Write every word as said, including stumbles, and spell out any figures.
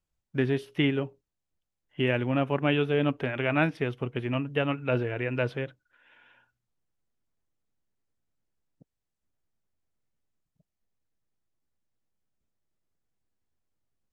de ese estilo y de alguna forma ellos deben obtener ganancias porque si no ya no las dejarían de hacer.